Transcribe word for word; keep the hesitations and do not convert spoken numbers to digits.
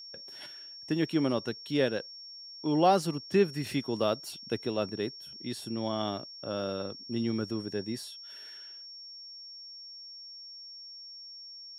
Tenho aqui uma nota que era: o Lázaro teve dificuldades daquele lado direito, isso não há uh, nenhuma dúvida disso.